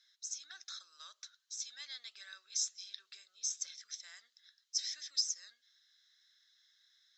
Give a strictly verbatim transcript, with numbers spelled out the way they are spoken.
Simmal txelleḍ, simmal anagrawis d yilugan-is ttehtutan, tteftutusen.